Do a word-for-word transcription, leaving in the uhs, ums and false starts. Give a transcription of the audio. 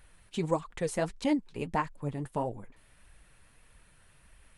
She rocked herself gently backward and forward.